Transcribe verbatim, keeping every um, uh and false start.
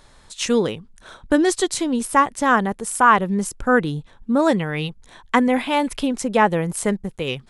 Truly. But Mister Toomey sat down at the side of Miss Purdy, millinery, and their hands came together in sympathy.